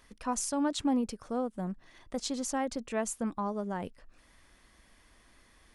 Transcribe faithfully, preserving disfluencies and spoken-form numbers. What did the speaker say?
It cost so much money to clothe them that she decided to dress them all alike.